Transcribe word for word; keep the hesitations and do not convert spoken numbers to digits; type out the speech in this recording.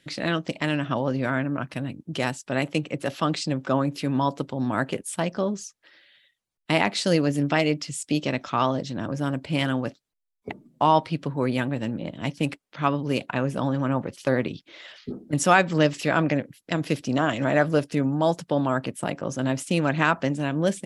I don't think, I don't know how old you are, and I'm not going to guess, but I think it's a function of going through multiple market cycles. I actually was invited to speak at a college, and I was on a panel with all people who are younger than me. I think probably I was the only one over thirty. And so I've lived through, I'm going to, I'm fifty-nine, right? I've lived through multiple market cycles, and I've seen what happens, and I'm listening